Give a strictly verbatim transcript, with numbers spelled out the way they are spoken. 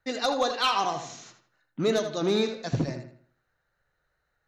الأول أعرف من الضمير الثاني.